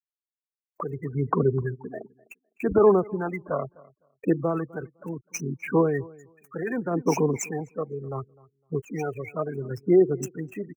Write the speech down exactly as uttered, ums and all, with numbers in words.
quelli che vincono evidentemente, c'è però una finalità che vale per tutti, cioè prendere intanto conoscenza della dottrina sociale della Chiesa, dei principi,